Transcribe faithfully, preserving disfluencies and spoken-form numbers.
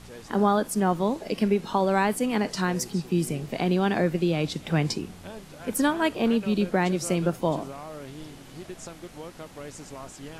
And while it's novel, it can be polarising and at times confusing for anyone over the age of twenty. It's not like any beauty brand you've seen before. He did some good World Cup races last year.